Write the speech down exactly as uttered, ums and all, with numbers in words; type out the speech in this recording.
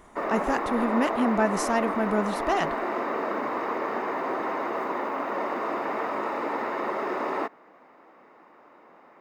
I thought to have met him by the side of my brother's bed.